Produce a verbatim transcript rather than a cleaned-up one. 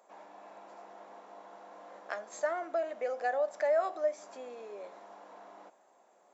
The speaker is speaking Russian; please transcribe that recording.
ансамбль Белгородской области.